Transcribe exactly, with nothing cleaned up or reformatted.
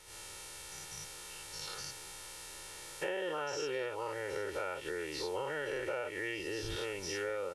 And lastly, at one hundred degrees, one hundred degrees is zero.